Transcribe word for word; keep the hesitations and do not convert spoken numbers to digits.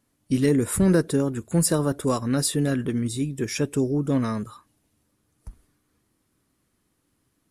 Il est le fondateur du Conservatoire national de musique de Châteauroux dans l'Indre.